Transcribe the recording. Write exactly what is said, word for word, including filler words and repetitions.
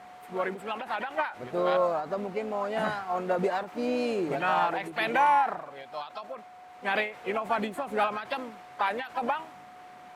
dua ribu sembilan belas ada nggak? Betul, gitu kan? Atau mungkin maunya Honda B R V. Benar, ya, Expander gitu. Ataupun nyari Innova diesel segala macam, tanya ke Bang